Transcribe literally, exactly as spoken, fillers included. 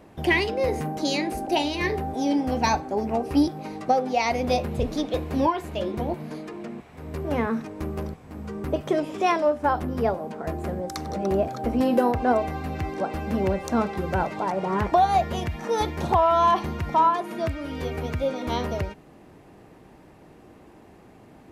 Kindness can stand even without the little feet, but we added it to keep it more stable. Yeah. It can stand without the yellow parts of its feet, if you don't know what he was talking about by that. But it could paw, possibly if it didn't have their